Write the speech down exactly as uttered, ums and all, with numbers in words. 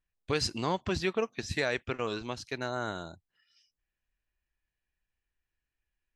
Pues no, pues yo creo que sí hay, pero es más que nada,